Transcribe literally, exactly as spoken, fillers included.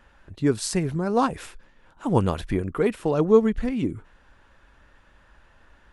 You have saved my life. I will not be ungrateful. I will repay you."